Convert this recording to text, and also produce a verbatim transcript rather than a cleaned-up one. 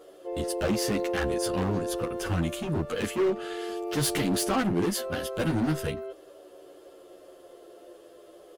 It's basic and it's old, it's got a tiny keyboard, but if you're just getting started with this, that's better than nothing.